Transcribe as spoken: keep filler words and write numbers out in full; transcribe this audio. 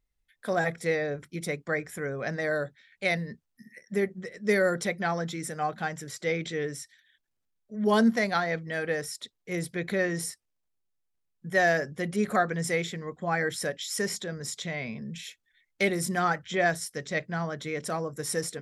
Collective, you take Breakthrough, and there and there there are technologies in all kinds of stages. One thing I have noticed is because the the decarbonization requires such systems change, it is not just the technology, it's all of the systems